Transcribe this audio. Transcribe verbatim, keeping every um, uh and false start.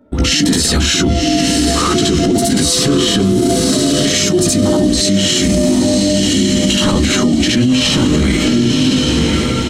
无视的享受，和着脖子的枪声，说尽苦心事，唱出真善美。